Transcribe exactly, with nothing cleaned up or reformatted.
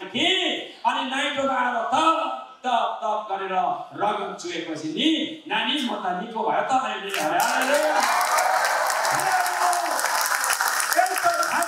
थिए अनि नाइटोमा आएर तप तप तप गरेर रगत चुहेपछि नि नानी म त निको भयो त अहिले।